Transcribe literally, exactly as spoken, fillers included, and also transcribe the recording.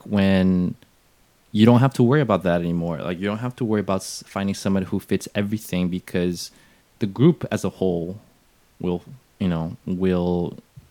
when you don't have to worry about that anymore. Like, you don't have to worry about finding somebody who fits everything, because the group as a whole will, you know, will